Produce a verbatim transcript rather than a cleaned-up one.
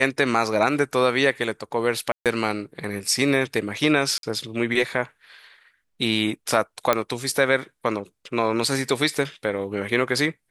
Gente más grande todavía que le tocó ver Spider-Man en el cine, ¿te imaginas? Es muy vieja. Y, o sea, cuando tú fuiste a ver, cuando, no, no sé si tú fuiste, pero me imagino que sí.